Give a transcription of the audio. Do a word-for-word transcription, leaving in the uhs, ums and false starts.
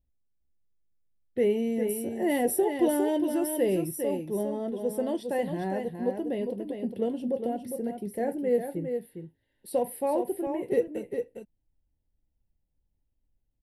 Pensa. É, são planos, eu sei, são planos. Você não está errada, como eu também. Eu também estou com planos de botar uma piscina aqui em casa, minha filha. Só falta para mim.